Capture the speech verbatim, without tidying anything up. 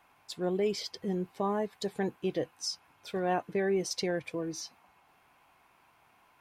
It was released in five different edits throughout various territories.